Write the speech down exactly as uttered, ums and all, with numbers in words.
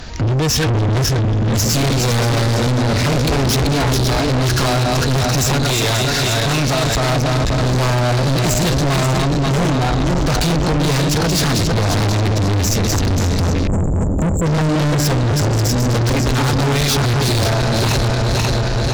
بالنسبة بالنسبة الحمد لله على الاقتصادية انظر فالاستثمار مهم تقييم كلها